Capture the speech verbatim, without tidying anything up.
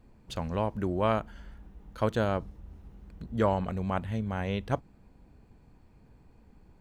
สองรอบดูว่าเขาจะยอมอนุมัติให้ไหมถ้า